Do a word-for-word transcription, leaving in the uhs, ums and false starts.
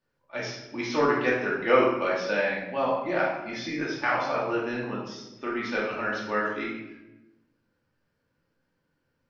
I s we sort of get their goat by saying, well, yeah, you see this house I live in with thirty-seven hundred square feet?